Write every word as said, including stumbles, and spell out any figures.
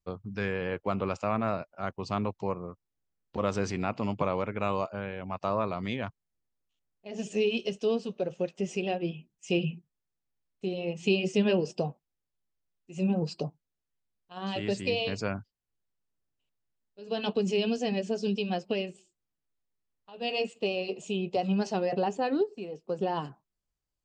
de cuando la estaban a- acusando por, por asesinato, ¿no? Por haber gradua- eh, matado a la amiga. Ese sí, estuvo súper fuerte, sí la vi. Sí, sí, sí, sí me gustó. Sí, sí me gustó. Ay, Sí, pues sí, que, esa. pues bueno, coincidimos en esas últimas, pues, a ver, este, si te animas a verla, Sarus, y después la,